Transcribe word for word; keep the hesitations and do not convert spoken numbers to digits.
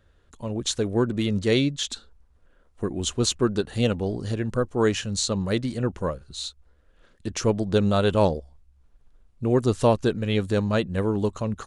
on which they were to be engaged, for it was whispered that Hannibal had in preparation some mighty enterprise. It troubled them not at all, nor the thought that many of them might never look on